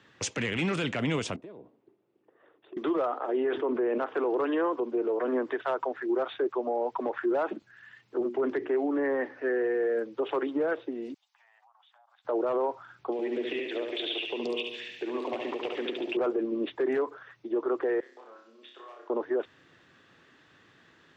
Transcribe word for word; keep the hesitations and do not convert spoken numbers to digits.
los peregrinos del Camino de Santiago. Sin duda, ahí es donde nace Logroño, donde Logroño empieza a configurarse como, como ciudad, un puente que une eh, dos orillas y que bueno, se ha restaurado, como bien decís, gracias a esos fondos del uno coma cinco por ciento cultural del Ministerio, y yo creo que bueno, el ministro ha reconocido